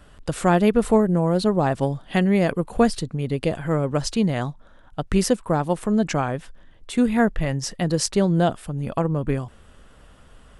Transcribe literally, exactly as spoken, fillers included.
The Friday before Nora's arrival, Henriette requested me to get her a rusty nail, a piece of gravel from the drive, two hairpins, and a steel nut from the automobile.